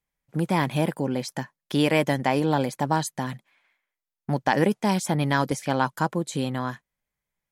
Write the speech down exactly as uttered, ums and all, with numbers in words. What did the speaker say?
Mitään herkullista, kiireetöntä illallista vastaan, mutta yrittäessäni nautiskella cappuccinoa